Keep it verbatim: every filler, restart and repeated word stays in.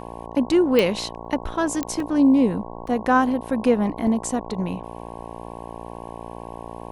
I do wish I positively knew that God had forgiven and accepted me.